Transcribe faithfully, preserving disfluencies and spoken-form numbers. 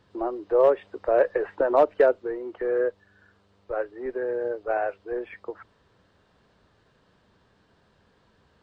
من داشت استناد کرد به این که وزیر ورزش گفت